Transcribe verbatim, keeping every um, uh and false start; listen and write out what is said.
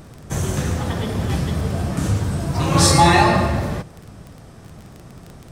Smile.